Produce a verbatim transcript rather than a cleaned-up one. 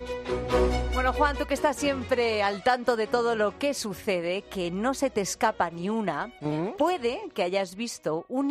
Bueno, Juan, tú que estás siempre al tanto de todo lo que sucede, que no se te escapa ni una, ¿Mm? Puede que hayas visto un